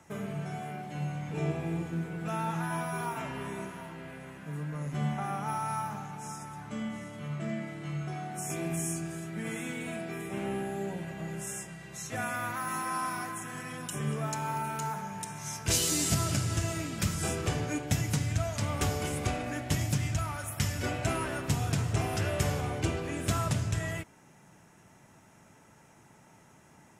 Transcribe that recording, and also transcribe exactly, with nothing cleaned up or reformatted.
Over my past, since before us shattered into ash. These are the things, the things we lost, the things we lost in the fire, fire, fire. These are the things.